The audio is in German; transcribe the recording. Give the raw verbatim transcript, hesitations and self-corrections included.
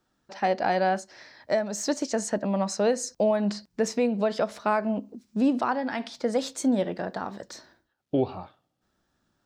halt all das. Ähm, es ist witzig, dass es halt immer noch so ist. Und deswegen wollte ich auch fragen, wie war denn eigentlich der sechzehnjährige David? Oha.